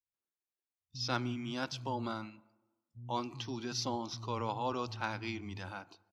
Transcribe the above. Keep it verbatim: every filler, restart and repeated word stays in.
صمیمیت با من آن توده سازکاره‌ها را تغییر می دهد.